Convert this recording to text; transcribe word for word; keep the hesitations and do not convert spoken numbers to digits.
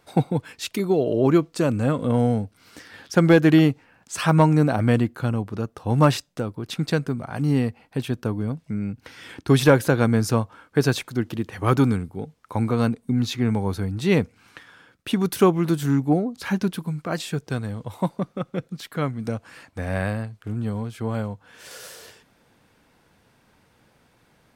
쉽게 이거 어렵지 않나요? 어. 선배들이 사 먹는 아메리카노보다 더 맛있다고 칭찬도 많이 해주셨다고요. 음, 도시락 싸가면서 회사 식구들끼리 대화도 늘고 건강한 음식을 먹어서인지 피부 트러블도 줄고 살도 조금 빠지셨다네요. 축하합니다. 네, 그럼요. 좋아요.